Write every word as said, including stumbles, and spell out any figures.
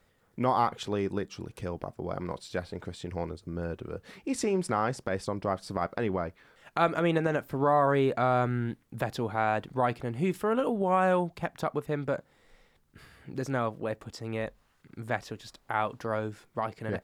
Not actually literally killed, by the way. I'm not suggesting Christian Horner's a murderer. He seems nice based on Drive to Survive. Anyway. Um, I mean, and then at Ferrari, um, Vettel had Raikkonen, who for a little while kept up with him, but there's no other way of putting it. Vettel just outdrove Raikkonen yeah. at